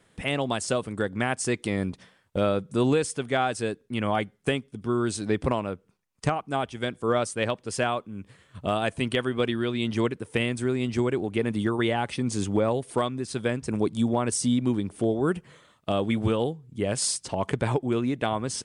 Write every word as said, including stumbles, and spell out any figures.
panel, myself and Greg Matzek, and uh, the list of guys that, you know, I think the Brewers, they put on a top-notch event for us. They helped us out, and uh, I think everybody really enjoyed it. The fans really enjoyed it. We'll get into your reactions as well from this event and what you want to see moving forward. Uh, we will, yes, talk about Willy Adames